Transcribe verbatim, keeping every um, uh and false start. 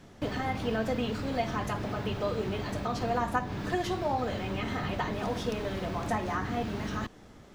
ถึงห้านาทีแล้วจะดีขึ้นเลยค่ะจากปกติตัวอื่นเนี่ยอาจจะต้องใช้เวลาสักครึ่งชั่วโมงหรืออะไรเงี้ยหายแต่อันนี้โอเคเลยเดี๋ยวหมอจ่ายยาให้ดีนะคะ